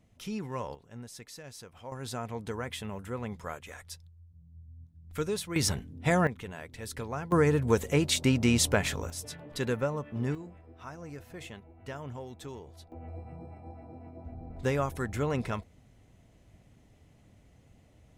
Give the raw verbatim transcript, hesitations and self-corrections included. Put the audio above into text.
key role in the success of horizontal directional drilling projects. For this reason, Heron Connect has collaborated with H D D specialists to develop new, highly efficient downhole tools. They offer drilling companies